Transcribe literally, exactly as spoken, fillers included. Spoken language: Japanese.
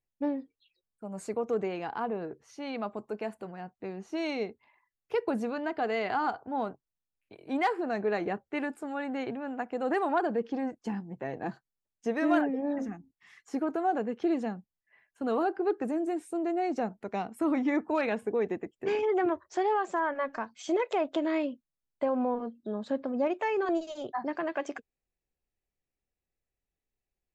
うん。その仕事デーがあるし、まあ、ポッドキャストもやってるし、結構自分の中で、あ、もうイナフなぐらいやってるつもりでいるんだけど、でもまだできるじゃんみたいな。自分まだできるじゃん。うんうん、仕事まだできるじゃん。そのワークブック全然進んでないじゃんとか、そういう声がすごい出てきてる。えー、でもそれはさ、なんかしなきゃいけないって思うの、それともやりたいのになかなか時間